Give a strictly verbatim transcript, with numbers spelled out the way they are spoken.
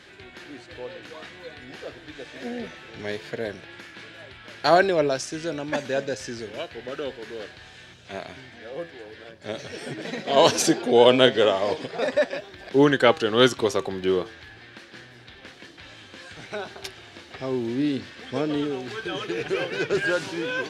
My friend. Hawa ni wa last season ama the other season? Wako bado wako bora. Ah ah. Hawa sikuona grao. Huyu ni captain, huwezi kosa kumjua. How we? Money.